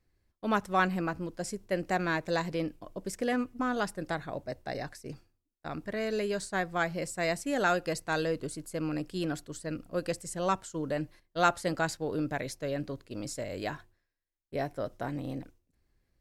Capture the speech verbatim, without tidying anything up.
omat vanhemmat, mutta sitten tämä, että lähdin opiskelemaan lastentarhaopettajaksi Tampereelle jossain vaiheessa, ja siellä oikeastaan löytyi sitten semmoinen kiinnostus sen, oikeasti sen lapsuuden, lapsen kasvuympäristöjen tutkimiseen, ja, ja tota niin,